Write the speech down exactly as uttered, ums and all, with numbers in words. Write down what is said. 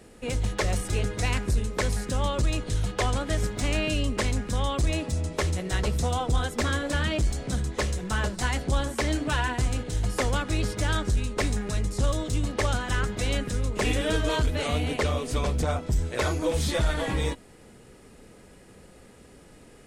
Let's get back to the story. All of this pain and glory. And ninety-four was my life, and my life wasn't right. So I reached out to you and told you what I've been through. Here love the underdogs on top, and I'm gonna shine on it.